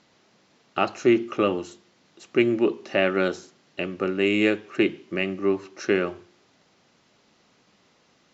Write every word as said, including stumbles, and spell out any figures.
Artillery Close Springwood Terrace and Berlayer Creek Mangrove Trail